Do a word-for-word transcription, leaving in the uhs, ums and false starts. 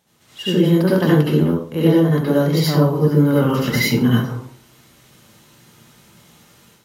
Su llanto tranquilo era el natural desahogo de un dolor resignado.